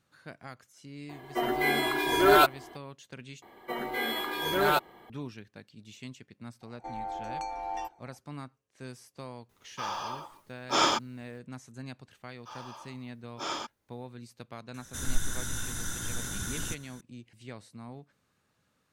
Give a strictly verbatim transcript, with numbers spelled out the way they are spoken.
akcji wysadzono prawie sto czterdzieści dużych, takich dziesięcio-piętnastoletnich drzew oraz ponad sto krzewów. Te nasadzenia potrwają tradycyjnie do połowy listopada. Nasadzenia prowadzi się zazwyczaj właśnie jesienią i wiosną.